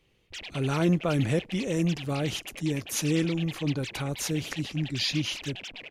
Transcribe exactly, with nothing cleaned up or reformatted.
Allein beim Happy End weicht die Erzählung von der tatsächlichen Geschichte.